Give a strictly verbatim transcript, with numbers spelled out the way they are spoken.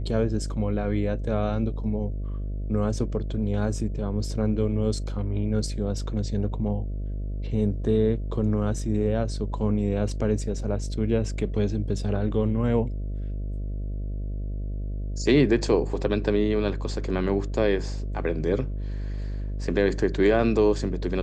que a veces como la vida te va dando como nuevas oportunidades y te va mostrando nuevos caminos y vas conociendo como gente con nuevas ideas o con ideas parecidas a las tuyas, que puedes empezar algo nuevo. Sí, de hecho, justamente a mí una de las cosas que más me gusta es aprender. Siempre estoy estudiando, siempre estoy viendo